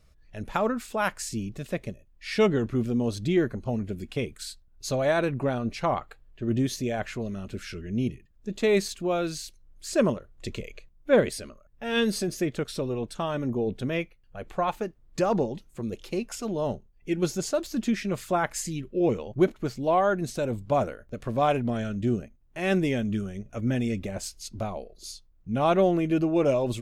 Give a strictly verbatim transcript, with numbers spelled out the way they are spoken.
and powdered flaxseed to thicken it. Sugar proved the most dear component of the cakes, so I added ground chalk to reduce the actual amount of sugar needed. The taste was similar to cake, very similar. And since they took so little time and gold to make, my profit doubled from the cakes alone. It was the substitution of flaxseed oil, whipped with lard instead of butter, that provided my undoing, and the undoing of many a guest's bowels. Not only did the Wood Elves